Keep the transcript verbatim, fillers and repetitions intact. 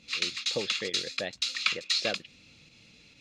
a post-trader effect to get the stub.